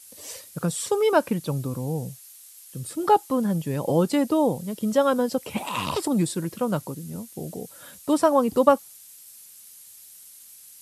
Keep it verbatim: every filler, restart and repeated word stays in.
약간 숨이 막힐 정도로 좀 숨가쁜 한 주예요. 어제도 그냥 긴장하면서 계속 뉴스를 틀어 놨거든요. 보고 또 상황이 또 바